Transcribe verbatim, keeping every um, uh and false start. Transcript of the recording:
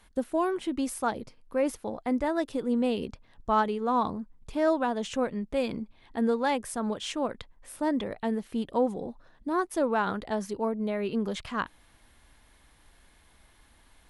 The form should be slight, graceful, and delicately made, body long, tail rather short and thin, and the legs somewhat short, slender, and the feet oval, not so round as the ordinary English cat.